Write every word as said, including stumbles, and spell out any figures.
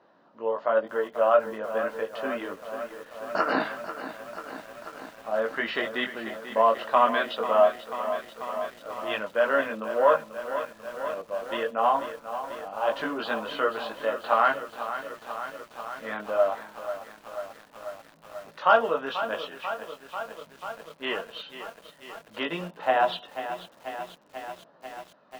glorify the great God and be of benefit to you. I appreciate deeply Bob's comments about being a veteran in the war of Vietnam. I too was in the service at that time. And uh, the title of this message is Getting Past